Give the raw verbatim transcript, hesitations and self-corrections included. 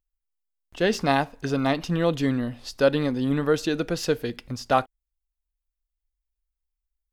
Jace Nath is a nineteen-year-old junior studying at the University of the Pacific in Stockton.